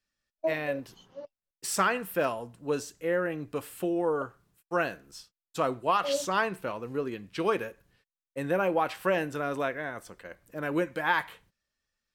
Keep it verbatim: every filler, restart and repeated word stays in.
And Seinfeld was airing before Friends. So I watched Seinfeld and really enjoyed it. And then I watched Friends and I was like, ah, it's okay. And I went back